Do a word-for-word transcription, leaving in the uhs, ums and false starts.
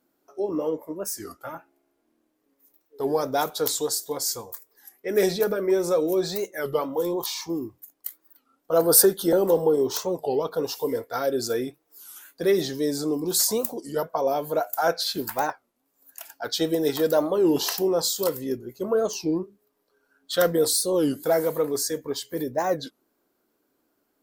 ou não com você, tá? Então adapte a sua situação. Energia da mesa hoje é da Mãe Oxum. Para você que ama a Mãe Oxum, coloca nos comentários aí três vezes o número cinco e a palavra ativar. Ative a energia da Mãe Oxum na sua vida. Que Mãe Oxum te abençoe e traga para você prosperidade